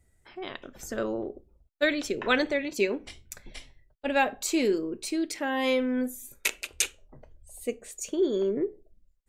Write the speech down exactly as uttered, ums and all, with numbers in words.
have. So thirty-two. one and thirty-two. What about two? two times sixteen